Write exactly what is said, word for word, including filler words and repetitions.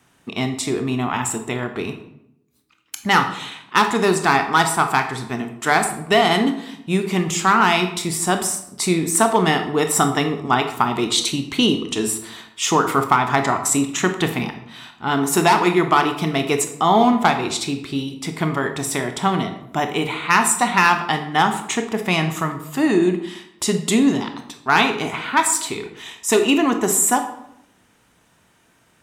into amino acid therapy. Now, after those diet lifestyle factors have been addressed, then you can try to subs to supplement with something like five H T P, which is short for five hydroxytryptophan. Um, so that way your body can make its own five H T P to convert to serotonin, but it has to have enough tryptophan from food to do that, right? It has to. So even with the sub